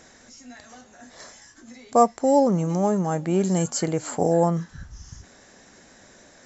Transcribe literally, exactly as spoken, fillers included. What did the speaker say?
пополни мой мобильный телефон